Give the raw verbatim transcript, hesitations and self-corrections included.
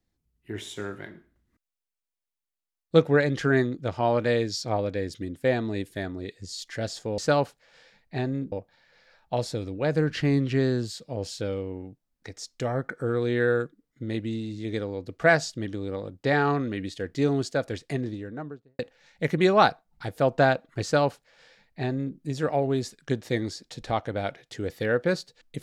you're serving. Look, we're entering the holidays. Holidays mean family. Family is stressful itself. And also the weather changes, also gets dark earlier. Maybe you get a little depressed, maybe a little down, maybe you start dealing with stuff. There's end of the year numbers. It, it can be a lot. I felt that myself. And these are always good things to talk about to a therapist. If